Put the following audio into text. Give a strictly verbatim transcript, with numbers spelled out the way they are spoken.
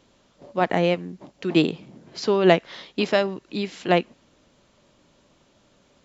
what I am today. So like if I if like